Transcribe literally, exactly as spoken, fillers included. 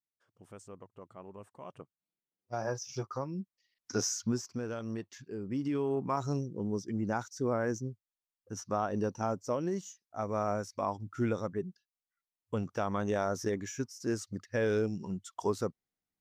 Professor Doktor Karl Rudolf Korte. Ja, herzlich willkommen. Das müssten wir dann mit äh, Video machen, um es irgendwie nachzuweisen. Es war in der Tat sonnig, aber es war auch ein kühlerer Wind. Und da man ja sehr geschützt ist mit Helm und großer